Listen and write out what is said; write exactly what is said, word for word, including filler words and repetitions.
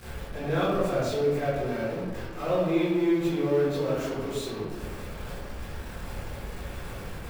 And now, Professor and Captain Adam, I'll leave you to your intellectual pursuit.